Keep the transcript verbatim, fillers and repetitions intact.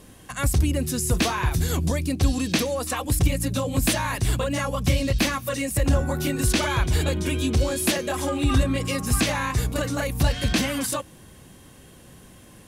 I'm speeding to survive, breaking through the doors, I was scared to go inside, but now I gain the confidence that no word can describe. Like Biggie once said, the only limit is the sky. Play life like a game, so